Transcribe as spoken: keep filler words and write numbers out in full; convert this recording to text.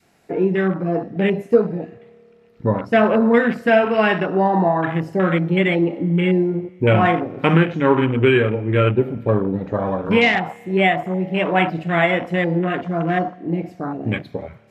either, but, but it's still good. Right. So, and we're so glad that Walmart has started getting new yeah. flavors. I mentioned earlier in the video that we got a different flavor we're going to try later. Yes, yes, and we can't wait to try it too. We might try that next Friday. Next Friday.